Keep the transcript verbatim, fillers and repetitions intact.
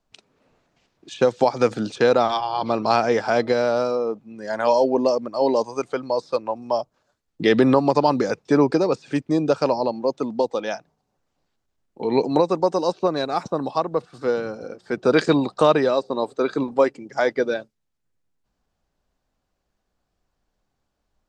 شاف واحدة في الشارع عمل معاها اي حاجة. يعني هو اول لق- من اول لقطات الفيلم اصلا ان هم جايبين ان هم طبعا بيقتلوا كده، بس في اتنين دخلوا على مرات البطل يعني. ومرات البطل اصلا يعني احسن محاربة في في تاريخ القرية اصلا، او في تاريخ الفايكنج حاجة كده يعني.